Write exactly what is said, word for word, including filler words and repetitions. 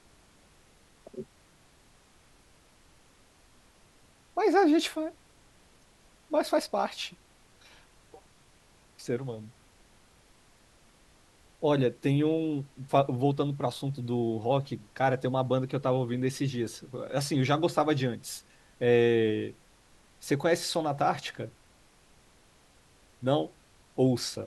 Mas a gente faz, mas faz parte do ser humano. Olha, tem um. fa- Voltando pro assunto do rock, cara, tem uma banda que eu tava ouvindo esses dias. Assim, eu já gostava de antes. É, Você conhece Sonata Ártica? Não? Ouça.